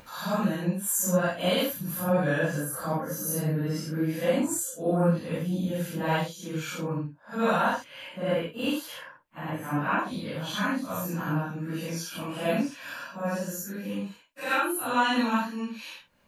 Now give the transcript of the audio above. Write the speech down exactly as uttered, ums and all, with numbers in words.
willkommen zur elften Folge des Corporate Sustainability Briefings. Und wie ihr vielleicht hier schon hört, werde ich, Alexandra, die ihr wahrscheinlich aus den anderen Briefings schon kennt, heute das Briefing ganz alleine machen.